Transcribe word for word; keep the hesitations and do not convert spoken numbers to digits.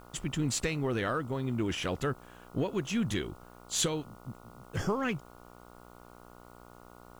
between staying where they are or going into a shelter. What would you do? So her idea